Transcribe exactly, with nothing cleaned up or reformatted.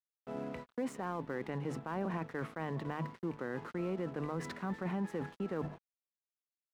Chris Albert and his biohacker friend Matt Cooper created the most comprehensive keto